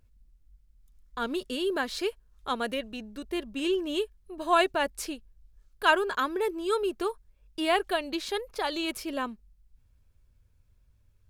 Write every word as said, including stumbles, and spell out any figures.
আমি এই মাসে আমাদের বিদ্যুতের বিল নিয়ে ভয় পাচ্ছি কারণ আমরা নিয়মিত এয়ার কণ্ডিশন চালিয়েছিলাম।